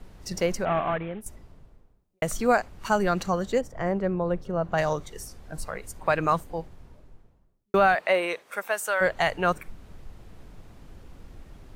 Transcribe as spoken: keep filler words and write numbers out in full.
today to our audience. Yes, you are a paleontologist and a molecular biologist. I'm sorry, it's quite a mouthful. You are a professor at North